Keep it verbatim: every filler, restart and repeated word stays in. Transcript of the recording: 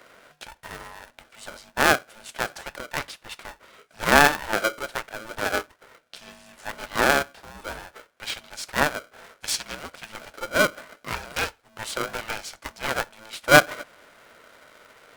C'est-à-dire une histoire